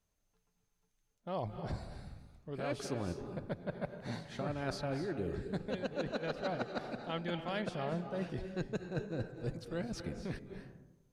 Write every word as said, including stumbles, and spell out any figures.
Oh. Excellent. Sean asked how you're doing. That's right. I'm doing fine, Sean. Thank you. Thanks for asking.